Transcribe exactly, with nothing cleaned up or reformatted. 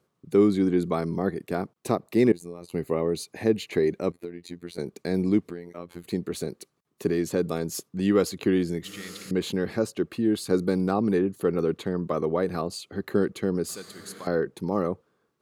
Those Realtors by market cap. Top gainers in the last twenty-four hours. Hedge Trade up thirty-two percent and Loopring up fifteen percent. Today's headlines. The U S Securities and Exchange Commissioner Hester Peirce has been nominated for another term by the White House. Her current term is set to expire tomorrow.